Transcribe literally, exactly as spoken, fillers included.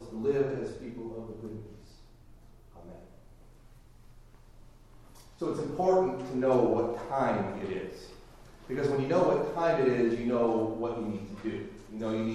to live as people of the good news. Amen. So it's important to know what time it is. Because when you know what time it is, you know what you need to do. You know you need